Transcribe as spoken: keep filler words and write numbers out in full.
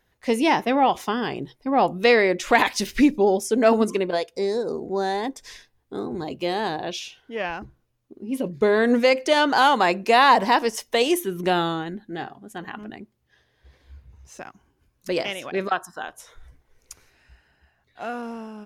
Because, yeah, they were all fine. They were all very attractive people, so no one's going to be like, ew, what? Oh, my gosh. Yeah. He's a burn victim? Oh, my God. Half his face is gone. No, that's not mm-hmm. happening. So. But, yes, anyway. We have lots of thoughts. Uh,